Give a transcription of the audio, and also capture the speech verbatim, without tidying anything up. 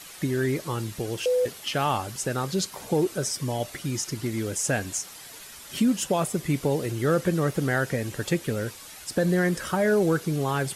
theory on bullshit jobs, and I'll just quote a small piece to give you a sense. Huge swaths of people in Europe and North America in particular spend their entire working lives